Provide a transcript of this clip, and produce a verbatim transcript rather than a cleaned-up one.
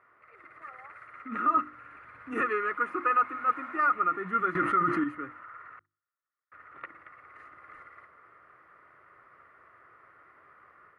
No, nie wiem, jakoś tutaj na tym, na tym piachu, na tej dziurze się przewróciliśmy.